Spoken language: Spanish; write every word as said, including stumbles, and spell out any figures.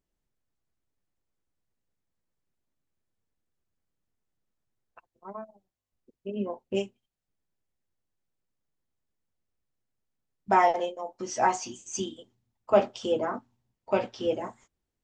Ah, sí, ok. Vale, no, pues así sí, cualquiera, cualquiera.